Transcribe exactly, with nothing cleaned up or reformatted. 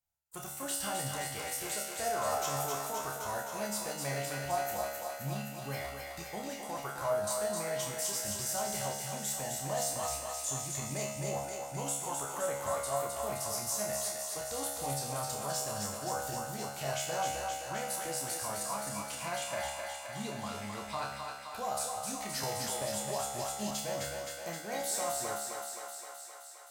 For the first time in decades, there's a better option for a corporate card and spend management platform. Meet Ramp, the only corporate card and spend management system designed to help you spend less money so you can make more. Most corporate credit cards offer points as incentives, but those points amount to less than their worth in real cash value. Ramp's business cards offer you cash back, real money in your pocket. Plus, you control who spends what with each vendor. And Ramp software